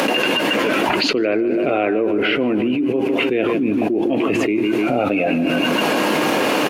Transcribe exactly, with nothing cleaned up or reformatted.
Solal a alors le champ libre pour faire une cour empressée à Ariane.